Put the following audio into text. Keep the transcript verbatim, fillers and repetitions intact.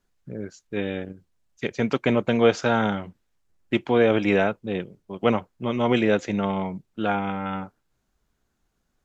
Este, si- siento que no tengo ese tipo de habilidad de, pues, bueno, no, no habilidad, sino la,